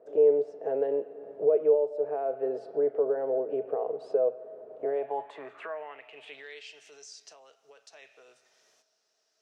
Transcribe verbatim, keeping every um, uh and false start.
schemes, and then what you also have is reprogrammable E PROMs. So you're able to throw on a configuration for this to tell it what type of